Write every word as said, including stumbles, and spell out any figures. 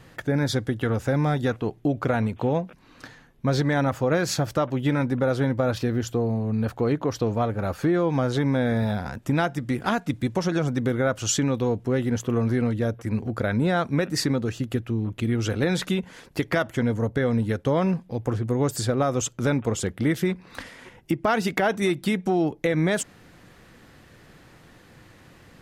Χτένες επίκαιρο θέμα για το ουκρανικό, μαζί με αναφορές σε αυτά που γίνανε την περασμένη Παρασκευή στο Νευκό Οίκο, στο Βαλγραφείο, μαζί με την άτυπη, άτυπη, πώς αλλιώς να την περιγράψω, σύνοδο που έγινε στο Λονδίνο για την Ουκρανία, με τη συμμετοχή και του κυρίου Ζελένσκι και κάποιων Ευρωπαίων ηγετών. Ο Πρωθυπουργός της Ελλάδος δεν προσεκλήθη. Υπάρχει κάτι εκεί που εμέσω